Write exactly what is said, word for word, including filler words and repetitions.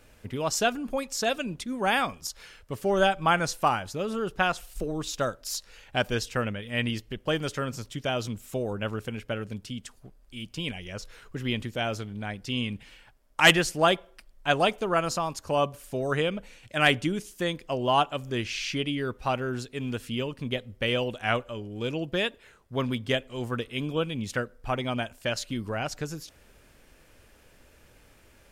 He lost seven point seven two rounds. Before that, minus five. So those are his past four starts at this tournament. And he's played in this tournament since two thousand four. Never finished better than T eighteen, I guess, which would be in two thousand nineteen. I just like I like the Renaissance Club for him. And I do think a lot of the shittier putters in the field can get bailed out a little bit when we get over to England and you start putting on that fescue grass, because it's